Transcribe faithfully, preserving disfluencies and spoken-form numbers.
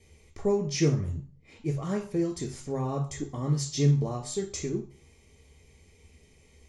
pro-German, if I fail to throb to honest Jim Blausser too?